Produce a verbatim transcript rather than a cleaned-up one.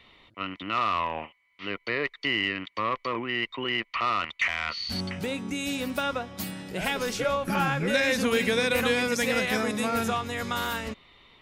And now, the Big D and Bubba Weekly Podcast. Big D and Bubba, they have a show five days a week. They don't do everything. Everything that's on their mind.